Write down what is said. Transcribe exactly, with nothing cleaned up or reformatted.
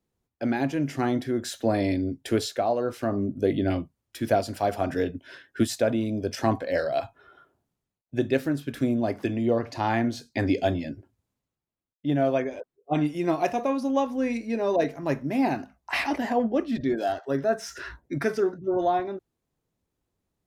imagine trying to explain to a scholar from the, you know, two thousand five hundred who's studying the Trump era, the difference between like the New York Times and the Onion. You know, like, you know, I thought that was a lovely, you know, like, I'm like, man, how the hell would you do that? Like, that's because they're, they're relying on